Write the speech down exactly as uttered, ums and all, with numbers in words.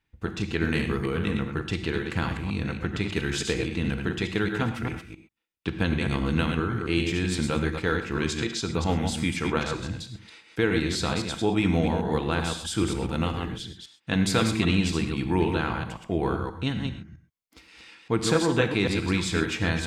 particular neighborhood, in a particular county, in a particular state, in a particular country, depending on the number, ages, and other characteristics of the home's future residents. Various sites will be more or less suitable than others, and some can easily be ruled out or in. What several decades of research has